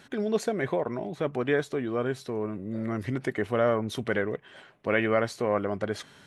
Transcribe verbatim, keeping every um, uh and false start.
que el mundo sea mejor, ¿no? O sea, podría esto ayudar esto, mm, imagínate que fuera un superhéroe, podría ayudar esto a levantar